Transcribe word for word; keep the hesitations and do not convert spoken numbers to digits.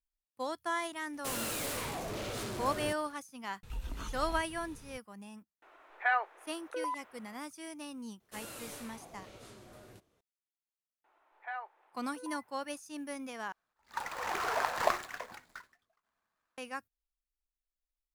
ポートアイランドを結ぶ神戸大橋がしょうわよんじゅうごねん、せんきゅうひゃくななじゅうねんに開通しました。この日の神戸新聞では、